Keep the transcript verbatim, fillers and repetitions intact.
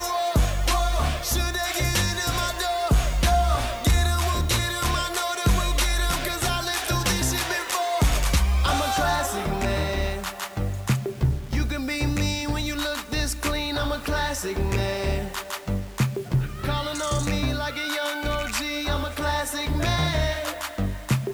Man, calling on me like a young O G. I'm a classic man.